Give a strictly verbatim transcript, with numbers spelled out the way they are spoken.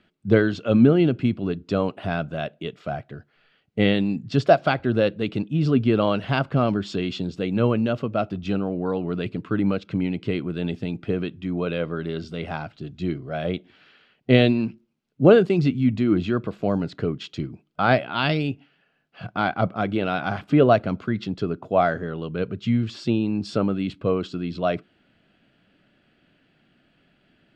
There's a million of people that don't have that it factor. And just that factor that they can easily get on, have conversations. They know enough about the general world where they can pretty much communicate with anything, pivot, do whatever it is they have to do, right? And one of the things that you do is you're a performance coach too. I, I, I again, I, I feel like I'm preaching to the choir here a little bit, but you've seen some of these posts of these life